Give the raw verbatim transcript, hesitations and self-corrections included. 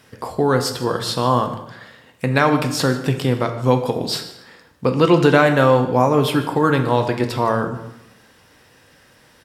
a chorus to our song. And now we can start thinking about vocals. But little did I know, while I was recording all the guitar